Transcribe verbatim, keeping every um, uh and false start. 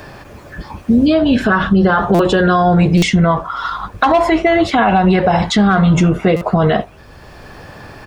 نمیفهمیدم اوج ناامیدیشونو، اما فکر نمیکردم یه بچه همینجور فکر کنه.